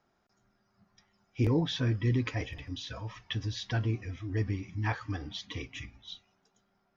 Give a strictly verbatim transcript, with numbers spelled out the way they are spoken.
He also dedicated himself to the study of Rebbe Nachman's teachings.